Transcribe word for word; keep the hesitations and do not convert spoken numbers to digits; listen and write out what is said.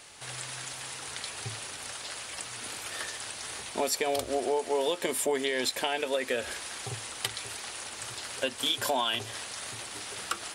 Once again, what we're looking for here is kind of like a a decline.